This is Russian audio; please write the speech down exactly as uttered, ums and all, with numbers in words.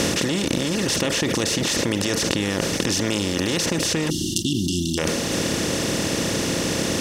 шли и ставшие классическими детские змеи лестницы и